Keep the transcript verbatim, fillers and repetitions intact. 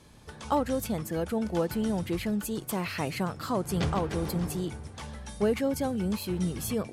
澳洲谴责中国军用直升机在海上靠近澳洲军机。维州将允许女性